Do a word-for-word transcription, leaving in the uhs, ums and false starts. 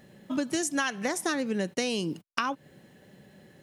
But this not that's not even a thing. I